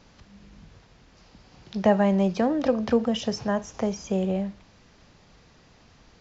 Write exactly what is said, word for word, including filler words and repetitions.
давай найдем друг друга шестнадцатая серия